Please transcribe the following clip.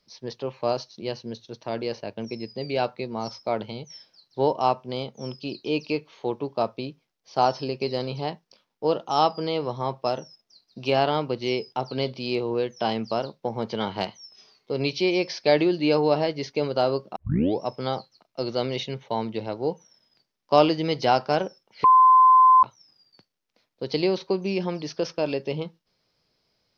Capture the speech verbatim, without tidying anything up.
Semester first या semester third या second के जितने भी आपके मार्क्स कार्ड हैं वो आपने उनकी एक एक फ़ोटो कापी साथ लेके जानी है और आपने वहाँ पर ग्यारह बजे अपने दिए हुए टाइम पर पहुँचना है। तो नीचे एक स्केड्यूल दिया हुआ है जिसके मुताबिक वो अपना एग्जामिनेशन फॉर्म जो है वो कॉलेज में जाकर, तो चलिए उसको भी हम डिस्कस कर लेते हैं।